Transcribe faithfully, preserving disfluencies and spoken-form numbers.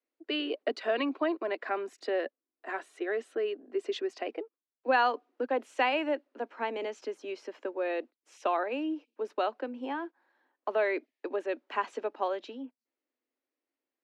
be a turning point when it comes to how seriously this issue is taken? Well, look, I'd say that the Prime Minister's use of the word sorry was welcome here, although it was a passive apology.